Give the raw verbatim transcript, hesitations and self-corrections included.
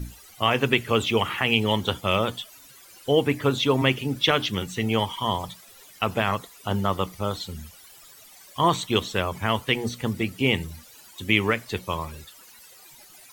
either because you're hanging on to hurt or because you're making judgments in your heart about another person. Ask yourself how things can begin to be rectified.